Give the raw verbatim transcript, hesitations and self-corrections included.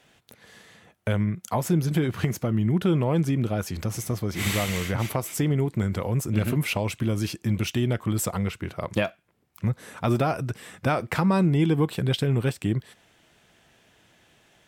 Ähm, außerdem sind wir übrigens bei Minute neun siebenunddreißig. Das ist das, was ich eben sagen will. Wir haben fast zehn Minuten hinter uns, in der mhm. fünf Schauspieler sich in bestehender Kulisse angespielt haben. Ja. Also da, da kann man Nele wirklich an der Stelle nur recht geben.